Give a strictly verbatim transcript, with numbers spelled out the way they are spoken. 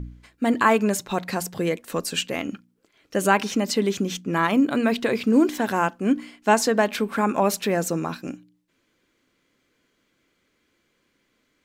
mein eigenes Podcast-Projekt vorzustellen. Da sage ich natürlich nicht nein und möchte euch nun verraten, was wir bei True Crime Austria so machen.